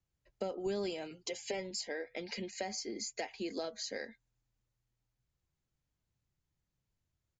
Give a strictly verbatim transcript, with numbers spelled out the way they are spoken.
But William defends her and confesses that he loves her.